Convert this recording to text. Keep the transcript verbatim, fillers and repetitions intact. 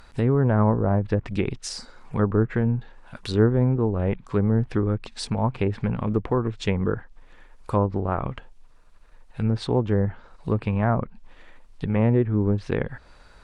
They were now arrived at the gates, where Bertrand, observing the light glimmer through a small casement of the portal chamber, called aloud, and the soldier, looking out, demanded who was there.